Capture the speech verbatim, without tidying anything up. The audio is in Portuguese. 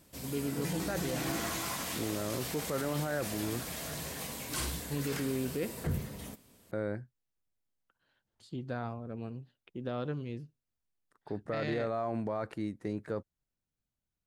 O B B B com cadeia. Não, eu vou fazer uma Hayabusa. Um do B B B? É. Que da hora, mano. Que da hora mesmo. Compraria É, lá um bar que tem campo